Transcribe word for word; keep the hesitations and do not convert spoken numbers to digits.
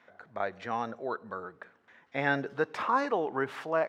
by John Ortberg. And the title reflects